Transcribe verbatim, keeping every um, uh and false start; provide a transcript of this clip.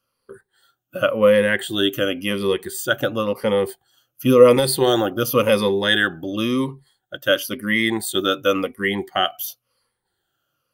That way it actually kind of gives it like a second little kind of feel around this one. Like this one has a lighter blue attached to the green, so that then the green pops